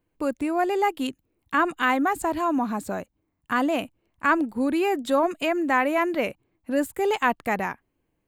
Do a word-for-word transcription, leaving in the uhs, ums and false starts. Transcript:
ᱯᱟᱹᱛᱭᱟᱹᱣᱟᱞᱮ ᱞᱟᱹᱜᱤᱫ ᱟᱢ ᱟᱭᱢᱟ ᱥᱟᱨᱦᱟᱣ ᱢᱚᱦᱟᱥᱚᱭ ᱾ ᱟᱞᱮ ᱟᱢ ᱜᱷᱩᱨᱤᱭᱟᱹ ᱡᱚᱢ ᱮᱢ ᱫᱟᱲᱮᱭᱟᱱ ᱨᱮ ᱨᱟᱹᱥᱠᱟᱹ ᱞᱮ ᱟᱴᱠᱟᱨᱟ ᱾